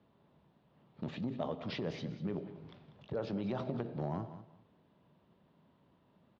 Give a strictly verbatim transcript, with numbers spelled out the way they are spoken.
On finit par toucher la cible. Mais bon, là je m'égare complètement. Hein.